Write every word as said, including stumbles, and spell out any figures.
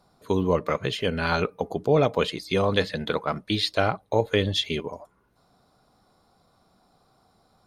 Fútbol profesional, ocupó la posición de centrocampista ofensivo.